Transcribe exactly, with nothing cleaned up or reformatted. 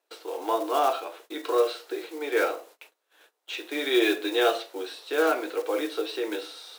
монахов и простых мирян. Четыре дня спустя митрополит со всеми